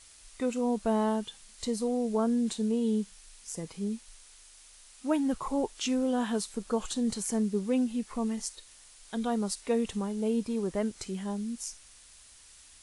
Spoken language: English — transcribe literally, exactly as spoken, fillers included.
"Good or bad, 'tis all one to me," said he. "When the court jeweller has forgotten to send the ring he promised, and I must go to my lady with empty hands."